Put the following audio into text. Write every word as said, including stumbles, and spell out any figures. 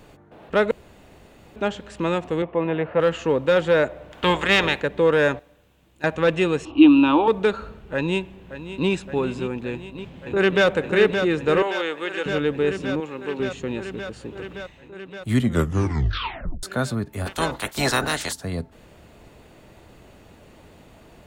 Программу наши космонавты выполнили хорошо. Даже то время, которое отводилось им на отдых, они, они не использовали. Они, они, ребята крепкие, здоровые, выдержали бы, если нужно было еще несколько суток. Юрий Гагарин рассказывает и о том, какие задачи стоят